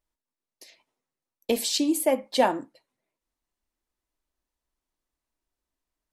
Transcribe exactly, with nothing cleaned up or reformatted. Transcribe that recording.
If she said jump,